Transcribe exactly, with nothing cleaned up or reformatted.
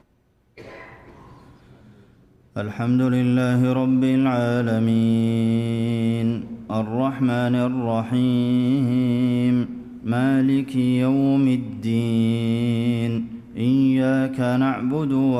الحمد لله رب العالمين الرحمن الرحيم مالك يوم الدين إياك نعبد